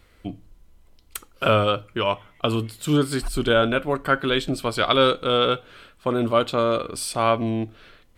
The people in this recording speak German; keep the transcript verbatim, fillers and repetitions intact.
Äh, ja, also zusätzlich zu der Network Calculations, was ja alle äh, von den Vultures haben,